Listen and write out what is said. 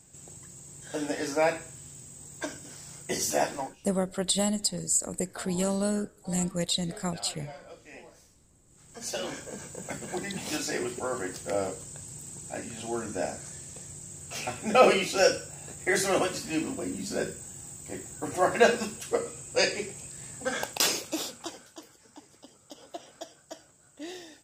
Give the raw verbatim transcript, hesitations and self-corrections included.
Is that, is that not... They were progenitors of the Criollo language and culture. Okay. So, what did you just say? It was perfect. Uh, I just worded that. No, you said, here's what I want you to do, but wait, you said, okay, right up the throat.